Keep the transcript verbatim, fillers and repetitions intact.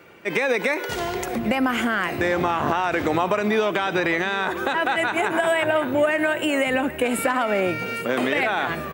¿De qué? ¿De qué? De majar. De majar, como ha aprendido Katherine. ¿eh? Aprendiendo de los buenos y de los que saben. Pues mira.